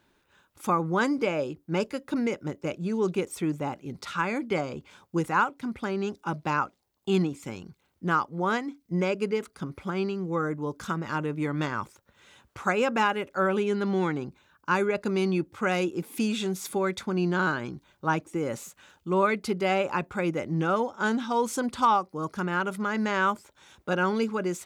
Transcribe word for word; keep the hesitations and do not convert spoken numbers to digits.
For one day, make a commitment that you will get through that entire day without complaining about anything. Not one negative, complaining word will come out of your mouth. Pray about it early in the morning. I recommend you pray Ephesians four twenty-nine like this. Lord, today I pray that no unwholesome talk will come out of my mouth, but only what is